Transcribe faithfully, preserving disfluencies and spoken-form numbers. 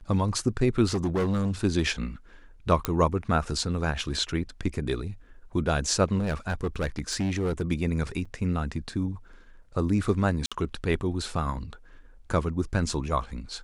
Amongst the papers of the well-known physician, Doctor Robert Matheson of Ashley Street, Piccadilly, who died suddenly of apoplectic seizure at the beginning of eighteen ninety-two, a leaf of manuscript paper was found, covered with pencil jottings.